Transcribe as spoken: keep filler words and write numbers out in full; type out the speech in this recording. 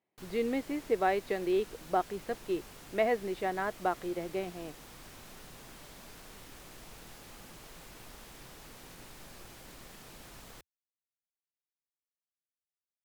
جن میں سے سوائے چند ایک باقی سب کے محض نشانات باقی رہ گئے ہیں۔